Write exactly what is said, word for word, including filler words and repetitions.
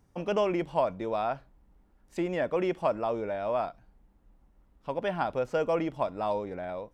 ผมก็โดนรีพอร์ตดีวะซีเนียร์ก็รีพอร์ตเราอยู่แล้วอ่ะเขาก็ไปหาเพอร์เซอร์ก็รีพอร์ตเราอยู่แล้ว